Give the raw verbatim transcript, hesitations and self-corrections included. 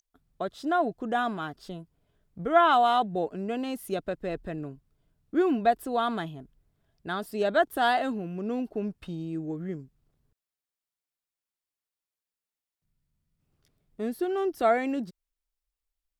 Ɔkyena wo kuda amakye, bere a wɔabɔ nnɔ no asia pɛpɛɛpɛ no, wim bɛtew ama hɛn, nanso yɛbɛtaa ahu omununkum pii wɔ wim. Nsu no ntɔre no